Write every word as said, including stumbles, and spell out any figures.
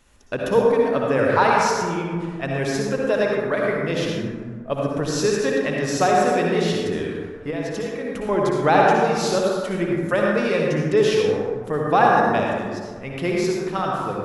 a token of their high esteem and their sympathetic recognition of the persistent and decisive initiative he has taken towards gradually substituting friendly and judicial for violent methods in case of conflict